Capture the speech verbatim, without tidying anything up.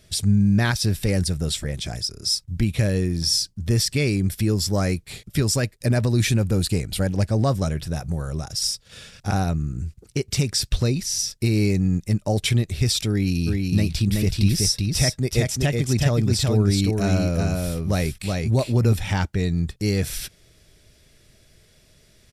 massive fans of those franchises, because this game feels like feels like an evolution of those games, right? Like a love letter to that, more or less. Um, it takes place in an alternate history nineteen fifties. Techni- Techni- it's technically it's telling, technically the, telling the story of, of like, like what would have happened if